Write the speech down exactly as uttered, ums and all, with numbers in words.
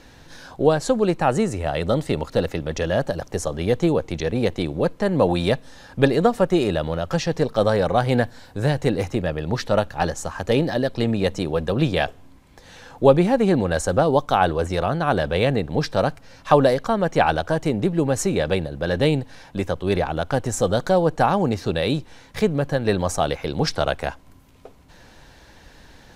وسبل تعزيزها أيضا في مختلف المجالات الاقتصادية والتجارية والتنموية، بالإضافة إلى مناقشة القضايا الراهنة ذات الاهتمام المشترك على الساحتين الإقليمية والدولية. وبهذه المناسبة وقع الوزيران على بيان مشترك حول إقامة علاقات دبلوماسية بين البلدين لتطوير علاقات الصداقة والتعاون الثنائي خدمة للمصالح المشتركة.